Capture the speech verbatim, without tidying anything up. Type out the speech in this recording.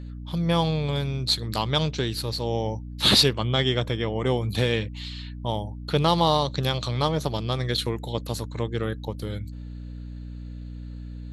한 명은 지금 남양주에 있어서 사실 만나기가 되게 어려운데, 어, 그나마 그냥 강남에서 만나는 게 좋을 것 같아서 그러기로 했거든.